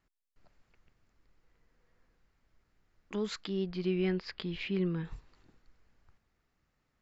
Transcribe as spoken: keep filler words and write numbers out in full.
русские деревенские фильмы